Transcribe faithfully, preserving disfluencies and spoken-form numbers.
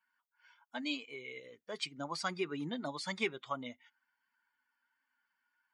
아니 에 다직 나보 산제베 있는 나보 산제베 토네